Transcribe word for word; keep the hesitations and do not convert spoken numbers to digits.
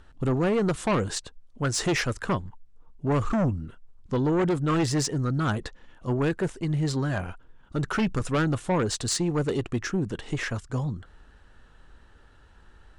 But away in the forest, whence Hish hath come, Wahun, the lord of noises in the night, awaketh in his lair, and creepeth round the forest to see whether it be true that Hish hath gone.